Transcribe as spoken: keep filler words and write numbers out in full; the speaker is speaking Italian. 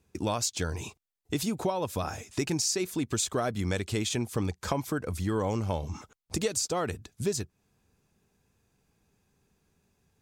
loss journey. If you qualify, they can safely prescribe you medication from the comfort of your own home. To get started, visit